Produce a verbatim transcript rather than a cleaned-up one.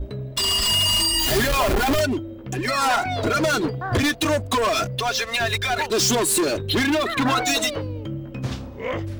Алло, Роман! Алло, Роман, бери трубку! Тоже мне олигарх нашелся! Жирновскому ответить!